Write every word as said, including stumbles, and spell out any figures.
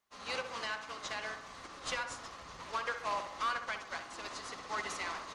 Beautiful natural cheddar, just wonderful on a French bread. So it's just a gorgeous sandwich.